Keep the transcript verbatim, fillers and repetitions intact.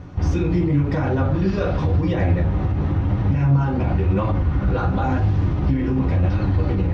ซึ่งพี่ไม่รู้การรับเลือกของผู้ใหญ่เนี่ยหน้าบ้านแบบหนึ่งเนาะหลังบ้านพี่ไม่รู้เหมือนกันนะครับว่าเป็นยังไง